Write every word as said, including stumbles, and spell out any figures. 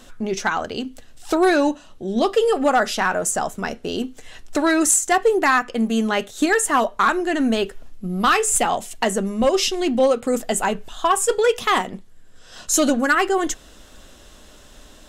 neutrality, through looking at what our shadow self might be, through stepping back and being like, here's how I'm going to make myself as emotionally bulletproof as I possibly can, so that when I go into